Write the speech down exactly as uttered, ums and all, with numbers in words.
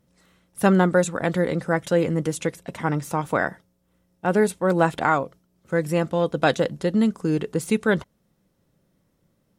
Some numbers were entered incorrectly in the district's accounting software. Others were left out. For example, the budget didn't include the superintendent.